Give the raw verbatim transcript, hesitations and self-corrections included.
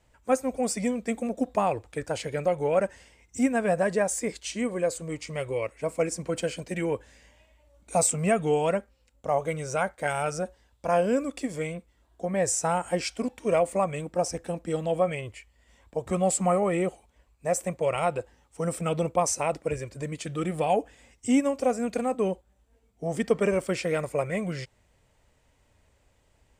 Mas se não conseguir, não tem como culpá-lo, porque ele está chegando agora e, na verdade, é assertivo ele assumir o time agora. Já falei isso no podcast anterior. Assumir agora para organizar a casa, para ano que vem começar a estruturar o Flamengo para ser campeão novamente. Porque o nosso maior erro nessa temporada foi no final do ano passado, por exemplo, ter demitido Dorival e não trazendo o treinador. O Vitor Pereira foi chegar no Flamengo